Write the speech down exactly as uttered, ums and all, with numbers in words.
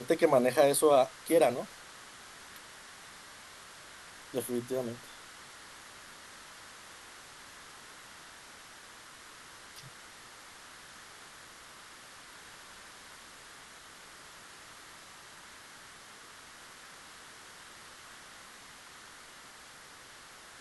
gente que maneja eso a, quiera, ¿no? Definitivamente.